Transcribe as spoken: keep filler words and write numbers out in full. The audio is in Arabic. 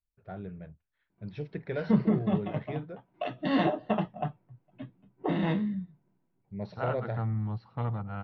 اتعلم منه. انت شفت الكلاسيكو الاخير ده؟ لا مسخره ده كان تحت. مسخرة ده.